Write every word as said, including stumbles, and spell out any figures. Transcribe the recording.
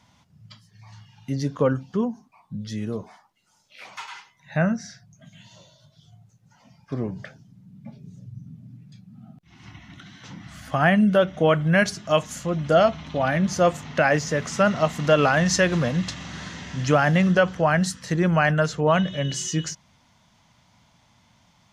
is equal to zero. Hence proved. Find the coordinates of the points of trisection of the line segment joining the points three, minus one and six.